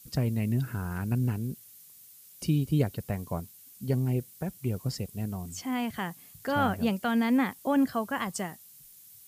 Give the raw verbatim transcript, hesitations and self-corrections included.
ใจในเนื้อหานั้นๆที่ที่อยากจะแต่งก่อนยังไงแป๊บเดียวก็เสร็จแน่นอนใช่ค่ะก็อย่างตอนนั้นน่ะอ้นเขาก็อาจจะ